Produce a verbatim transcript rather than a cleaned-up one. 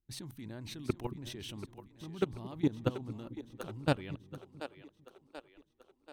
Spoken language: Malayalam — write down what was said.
ഫിനാൻഷ്യൽ റിപ്പോർട്ടിന് ശേഷം നമ്മുടെ ഭാവി എന്താവുമെന്ന് കണ്ടറിയണം.